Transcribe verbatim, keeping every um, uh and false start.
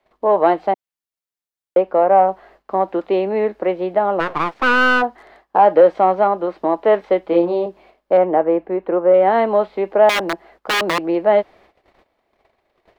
Au vingt-cinq décora, quand tout ému le président l'embrassa. À deux cents ans, doucement elle s'éteignit. Elle n'avait pu trouver un mot suprême comme il lui vint.